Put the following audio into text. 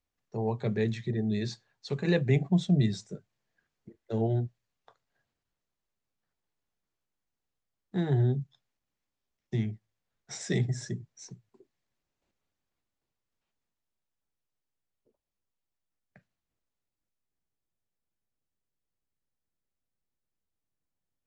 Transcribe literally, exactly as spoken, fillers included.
Então eu acabei adquirindo isso. Só que ele é bem consumista. Então, uhum, sim, sim, sim, sim.